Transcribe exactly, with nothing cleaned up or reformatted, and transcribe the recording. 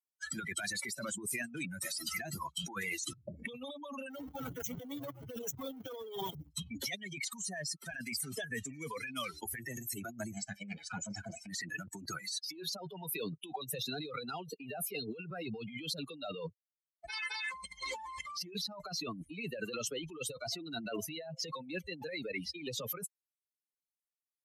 Lo que pasa es que estabas buceando y no te has enterado. Pues... Que no hemos Renault para siete mil euros de descuento. Ya no hay excusas para disfrutar de tu nuevo Renault. Oferta R C I B A N válida hasta finales. Consulta condiciones en Renault punto es. Sears Automoción, tu concesionario Renault y Dacia en Huelva y Bollullos el Condado. Sears Ocasión, líder de los vehículos de ocasión en Andalucía, se convierte en Driveris y les ofrece